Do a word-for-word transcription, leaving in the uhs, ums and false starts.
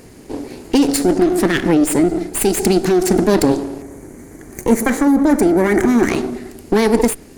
It would not for that reason cease to be part of the body. If the whole body were an eye, where would the